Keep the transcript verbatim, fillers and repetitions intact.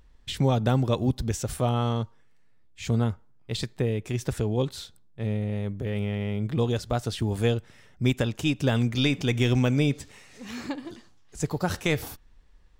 לשמוע אדם רעות בשפה שונה. יש את כריסטופר וולץ, בגלוריאס בסטרס, שהוא עובר מאיטלקית לאנגלית, לגרמנית. זה כל כך כיף.